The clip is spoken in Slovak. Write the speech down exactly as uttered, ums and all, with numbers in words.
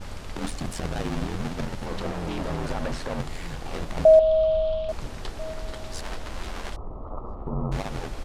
pustiť sa dajú potom výboru za bezkom.